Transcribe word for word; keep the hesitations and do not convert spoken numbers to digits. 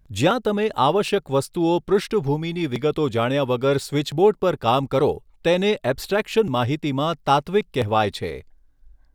જ્યાં તમે આવશ્યક વસ્તુઓ પૃષ્ઠભૂમિની વિગતો જાણ્યા વગર સ્વિચબોર્ડ પર કામ કરો તેને એબ્સ્ટ્રેક્શન માહિતીમાં તાત્વિક કહેવાય છે.